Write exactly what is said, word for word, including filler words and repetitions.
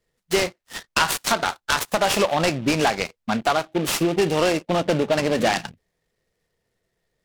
যে আস্থাটা আস্থাটা আসলে অনেক দিন লাগে, মানে তারা শুরুতে ধরো কোনো একটা দোকানে কিন্তু যায় না,